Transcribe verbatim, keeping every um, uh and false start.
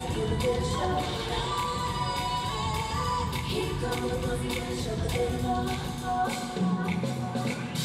Keep going,